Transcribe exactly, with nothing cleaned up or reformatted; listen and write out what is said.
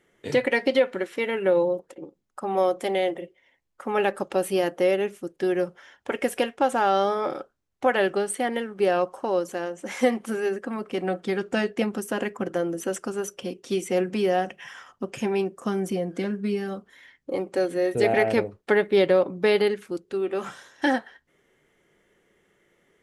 Yo creo que yo prefiero lo otro, como tener como la capacidad de ver el futuro, porque es que el pasado por algo se han olvidado cosas, entonces como que no quiero todo el tiempo estar recordando esas cosas que quise olvidar o que mi inconsciente olvidó, entonces yo creo que Claro. prefiero ver el futuro.